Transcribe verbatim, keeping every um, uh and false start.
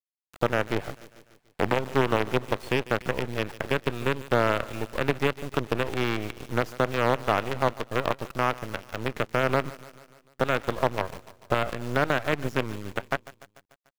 طالع بيها. وبرضه لو جيت بصيت هتلاقي ان الحاجات اللي انت اللي اتقالت ديت ممكن تلاقي ناس تانية رد عليها بطريقة تقنعك ان امريكا فعلا طلعت القمر. فان انا اجزم